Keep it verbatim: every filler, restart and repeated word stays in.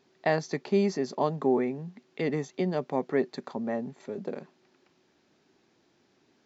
As the case is ongoing it is inappropriate to comment further